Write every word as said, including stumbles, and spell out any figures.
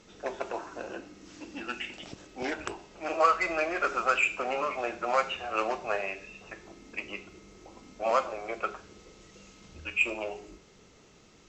способов изучить нету. Инвазивный метод, это значит, что не нужно изымать животное из всех среды. Гуманный метод изучения